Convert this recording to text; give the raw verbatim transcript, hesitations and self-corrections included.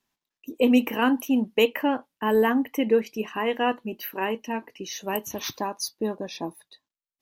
Die Emigrantin Becker erlangte durch die Heirat mit Freytag die Schweizer Staatsbürgerschaft.